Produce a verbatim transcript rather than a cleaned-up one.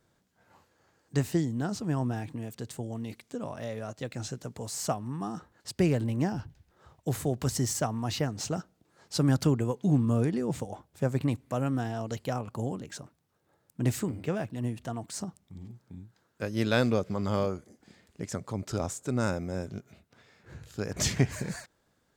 Det fina som jag har märkt nu efter två år nykter då är ju att jag kan sätta på samma spelningar och få precis samma känsla som jag trodde var omöjlig att få. För jag förknippade med att dricka alkohol liksom. Men det funkar verkligen utan också. Mm, mm. Jag gillar ändå att man hör liksom kontrasten här med Fred.